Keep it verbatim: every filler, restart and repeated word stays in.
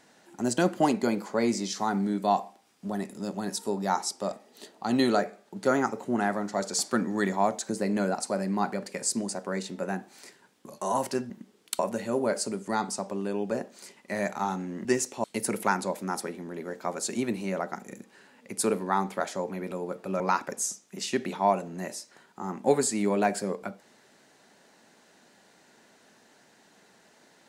And there's no point going crazy to try and move up when it when it's full gas. But I knew, like, going out the corner, everyone tries to sprint really hard because they know that's where they might be able to get a small separation. But then after of the hill where it sort of ramps up a little bit, uh, um, this part, it sort of flans off, and that's where you can really recover. So even here, like, it's sort of around threshold, maybe a little bit below lap. It's it should be harder than this. Um, obviously, your legs are. are